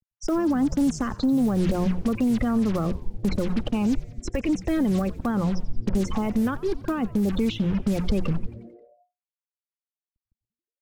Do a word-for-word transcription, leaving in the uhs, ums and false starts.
So I went and sat in the window, looking down the road, until he came, spick and span in white flannels, with his head not yet dried from the douching he had taken.